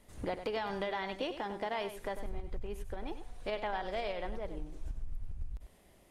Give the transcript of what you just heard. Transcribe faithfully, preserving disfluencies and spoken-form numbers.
గట్టిగా ఉండడానికి కంకర, ఇసుక, సిమెంట్ తీసుకొని ఏటవాలుగా వేయడం జరిగింది.